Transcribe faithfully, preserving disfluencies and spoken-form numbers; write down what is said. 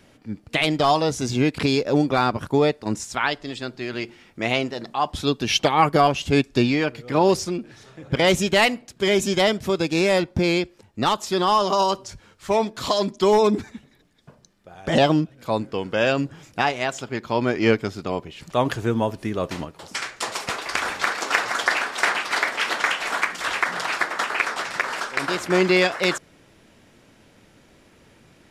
kennt alles, es ist wirklich unglaublich gut. Und das Zweite ist natürlich, wir haben einen absoluten Stargast heute, Jürg Grossen, Präsident, Präsident von der G L P, Nationalrat vom Kanton Bern. Bern, Kanton Bern. Hey, herzlich willkommen, Jürg, dass du da bist. Danke vielmals für die Einladung, Markus. Und jetzt müsst ihr... Jetzt